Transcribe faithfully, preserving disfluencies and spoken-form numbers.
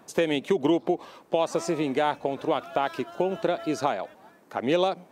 Temem que o grupo possa se vingar contra um ataque contra Israel. Camila.